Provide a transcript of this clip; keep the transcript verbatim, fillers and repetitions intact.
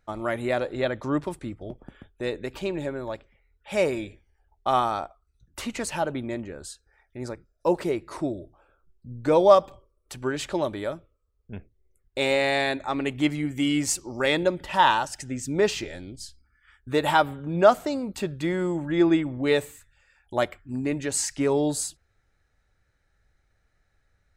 right? He had a, he had a group of people that, that came to him and like, hey, uh, teach us how to be ninjas. And he's like, okay, cool. Go up to British Columbia, mm. and I'm going to give you these random tasks, these missions that have nothing to do really with like ninja skills.